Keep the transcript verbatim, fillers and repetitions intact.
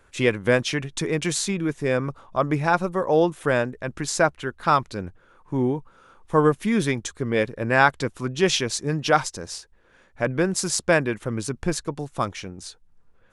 She had ventured to intercede with him on behalf of her old friend and preceptor Compton, who, for refusing to commit an act of flagitious injustice, had been suspended from his episcopal functions.